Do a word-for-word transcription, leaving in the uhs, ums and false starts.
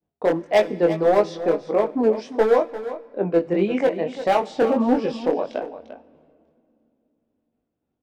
komt ek de Noarske wrotmûs voor, in bedrige en zeldzame mûzesoarte.